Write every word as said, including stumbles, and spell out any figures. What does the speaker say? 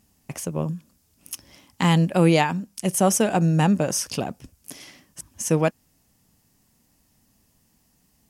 flexible. And oh yeah, it's also a members club. So what